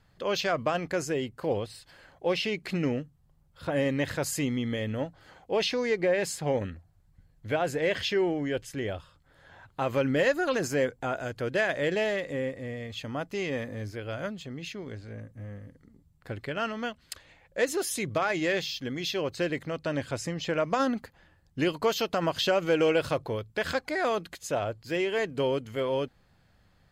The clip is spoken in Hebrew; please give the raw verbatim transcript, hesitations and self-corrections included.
או שהבנק הזה יקרוס, או שיקנו נכסים ממנו, או שהוא יגייס הון, ואז איכשהו הוא יצליח. אבל מעבר לזה, אתה יודע, אלה, שמעתי איזה רעיון שמישהו, איזה כלכלן אומר, איזו סיבה יש למי שרוצה לקנות את הנכסים של הבנק, לרכוש אותם עכשיו ולא לחכות? תחכה עוד קצת, זה ירד עוד ועוד.